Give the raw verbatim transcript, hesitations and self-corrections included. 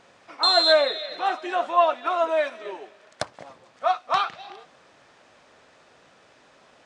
Ale, parti da fuori, non da dentro! Ah, ah.